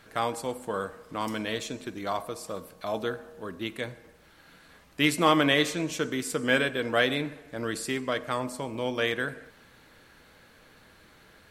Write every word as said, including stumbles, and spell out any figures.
Council for nomination to the office of elder or deacon. These nominations should be submitted in writing and received by council no later